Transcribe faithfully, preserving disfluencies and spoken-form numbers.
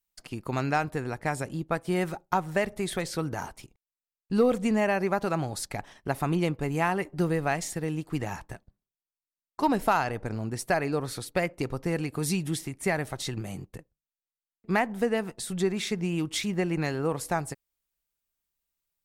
comandante della casa Ipatiev, avverte i suoi soldati. L'ordine era arrivato da Mosca, la famiglia imperiale doveva essere liquidata. Come fare per non destare i loro sospetti e poterli così giustiziare facilmente? Medvedev suggerisce di ucciderli nelle loro stanze